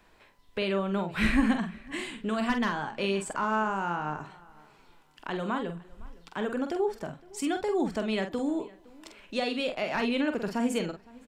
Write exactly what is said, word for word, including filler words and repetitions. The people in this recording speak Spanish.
Pero no, no es a nada, es a, a lo malo, a lo que no te gusta. Si no te gusta, mira, tú... Y ahí, ahí viene lo que tú estás diciendo.